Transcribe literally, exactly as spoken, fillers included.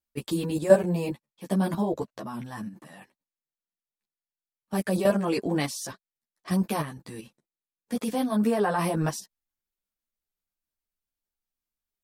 kiinni Jörniin ja tämän houkuttavaan lämpöön. Vaikka Jörn oli unessa, hän kääntyi, veti Venlan vielä lähemmäs